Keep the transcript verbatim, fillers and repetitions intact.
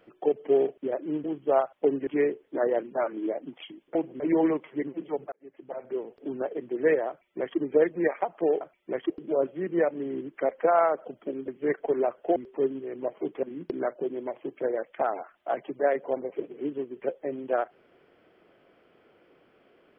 mikopo ya nje nje na ya ndani ya nchi. Hiyo utegemezi wa bajeti bado unaendelea, lakini zaidi ya hapo, lakini waziri amekataa kupunguzeko la kodi kwenye mafuta na kwenye mafuta ya taa, akidai kwamba fedha hizo zitaenda